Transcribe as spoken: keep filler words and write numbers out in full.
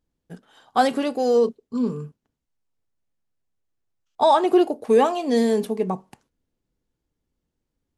아니, 그리고, 음. 어, 아니, 그리고 고양이는 저게 막